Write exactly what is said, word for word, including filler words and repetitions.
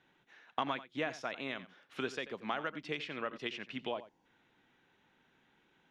I'm like, yes, I am, for the sake of my reputation and the reputation of people I